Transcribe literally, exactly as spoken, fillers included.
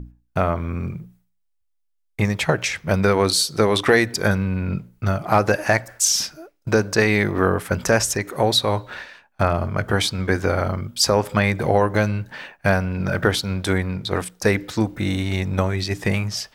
um, in the church, and that was that was great. And uh, other acts that day were fantastic also. Um, a person with a self-made organ and a person doing sort of tape loopy, noisy things.